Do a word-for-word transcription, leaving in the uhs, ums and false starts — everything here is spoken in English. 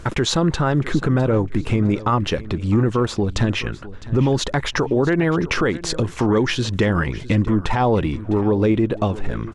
After some time, Cucumetto became the object of universal attention. The most extraordinary traits of ferocious daring and brutality were related of him.